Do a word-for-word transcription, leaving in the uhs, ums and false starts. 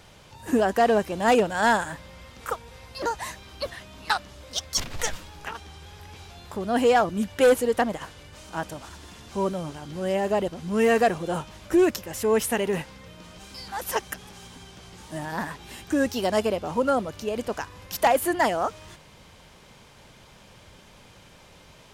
わかるわけないよな。こ、な、な、この部屋を密閉するためだ。あとは、炎が燃え上がれば燃え上がるほど空気が消費される。まさか。ああ、空気がなければ炎も消えるとか期待すんなよ。